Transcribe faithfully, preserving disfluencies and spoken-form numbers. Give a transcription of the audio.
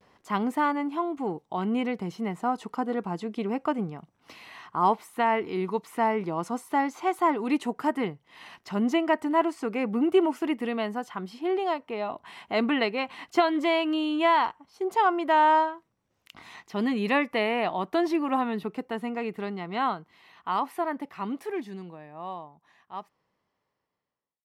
장사하는 형부, 언니를 대신해서 조카들을 봐주기로 했거든요. 아홉 살, 일곱 살, 여섯 살, 세 살 우리 조카들 전쟁 같은 하루 속에 뭉디 목소리 들으면서 잠시 힐링할게요. 엠블랙의 전쟁이야 신청합니다. 저는 이럴 때 어떤 식으로 하면 좋겠다 생각이 들었냐면 아홉 살한테 감투를 주는 거예요. 아홉